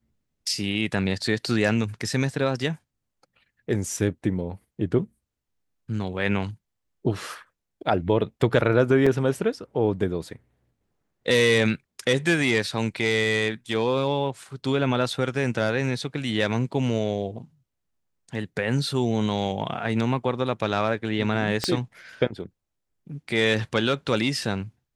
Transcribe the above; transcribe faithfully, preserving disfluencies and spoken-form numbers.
Sí, también estoy estudiando. ¿Qué semestre vas ya? En séptimo. ¿Y tú? No, bueno. Uf, al borde. ¿Tu carrera es de diez semestres o de doce? Em, es de diez, aunque yo fu- tuve la mala suerte de entrar en eso que le llaman como el pensum o... Ay, no me acuerdo la palabra que le llaman a Ujú, sí, eso, pensum. que después lo actualizan.